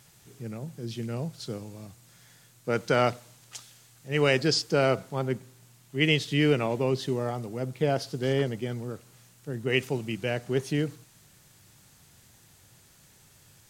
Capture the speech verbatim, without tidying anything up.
you know, as you know. So, uh, but uh, anyway, I just uh, wanted to greetings to you and all those who are on the webcast today. And again, we're very grateful to be back with you.